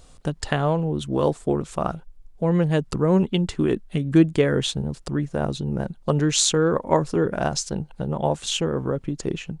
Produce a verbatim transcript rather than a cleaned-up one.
The town was well fortified. Ormond had thrown into it a good garrison of three thousand men, under Sir Arthur Aston, an officer of reputation.